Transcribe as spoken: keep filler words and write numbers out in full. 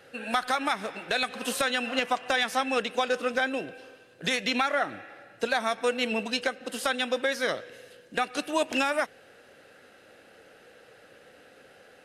Mahkamah dalam keputusan yang mempunyai fakta yang sama di Kuala Terengganu, di, di Marang, telah apa ni memberikan keputusan yang berbeza. Dan ketua pengarah